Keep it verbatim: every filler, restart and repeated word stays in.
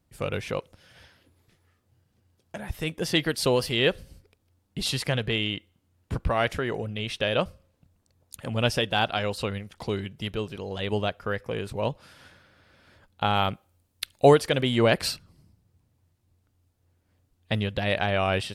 Photoshop. And I think the secret sauce here is just going to be proprietary or niche data. And when I say that, I also include the ability to label that correctly as well. Um, or it's going to be U X. And your A I is just